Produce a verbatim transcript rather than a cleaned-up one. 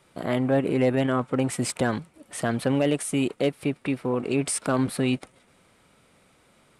Android eleven operating system. Samsung Galaxy F fifty-four, it comes with